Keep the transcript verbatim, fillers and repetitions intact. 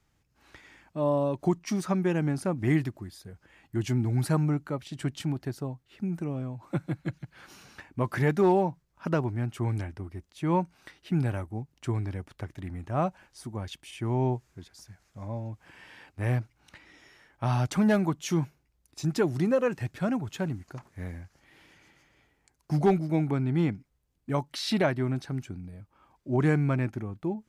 어, 고추 선배라면서 매일 듣고 있어요. 요즘 농산물 값이 좋지 못해서 힘들어요. 뭐 그래도 하다 보면 좋은 날도 오겠죠. 힘내라고 좋은 노래 부탁드립니다. 수고하십시오. 그러셨어요. 어, 네. 아, 청양고추. 진짜 우리나라를 대표하는 고추 아닙니까? 예. 구공구공 번님이 역시 라디오는 참 좋네요. 오랜만에 들어도